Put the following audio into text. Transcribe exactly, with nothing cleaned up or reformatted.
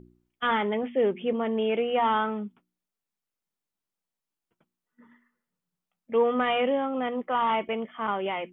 อ่านหนังสือพิมพ์วันนี้หรือยังรู้ไหมเรื่องนั้นกลายเป็นข่าวใหญ่